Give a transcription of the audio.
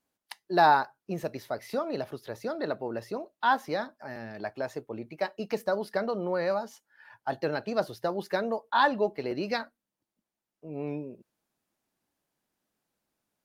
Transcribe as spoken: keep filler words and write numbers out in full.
la insatisfacción y la frustración de la población hacia eh, la clase política y que está buscando nuevas alternativas o está buscando algo que le diga... Mmm,